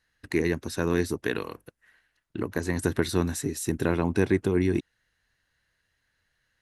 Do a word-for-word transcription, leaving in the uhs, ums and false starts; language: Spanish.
que hayan pasado eso, pero lo que hacen estas personas es entrar a un territorio